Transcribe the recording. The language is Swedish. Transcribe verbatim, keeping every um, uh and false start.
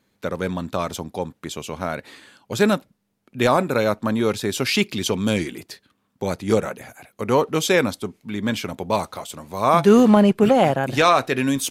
och vem man tar som kompis och så här. Och sen att det andra är att man gör sig så skicklig som möjligt på att göra det här. Och då, då senast då blir människorna på bakhasen. Va? Du manipulerar. Ja, att är det nu inte